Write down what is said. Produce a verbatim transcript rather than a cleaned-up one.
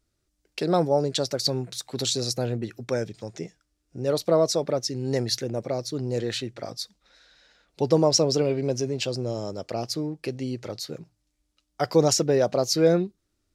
Keď mám voľný čas, tak som skutočne sa snažím byť úplne vypnutý. Nerozprávať sa o práci, nemyslieť na prácu, neriešiť prácu. Potom mám samozrejme vymedzený čas na, na prácu, kedy pracujem. Ako na sebe ja pracujem,